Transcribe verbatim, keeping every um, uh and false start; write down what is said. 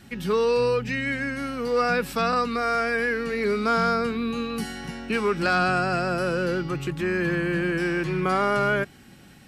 I told you I found my real man. You were glad, but you didn't mind.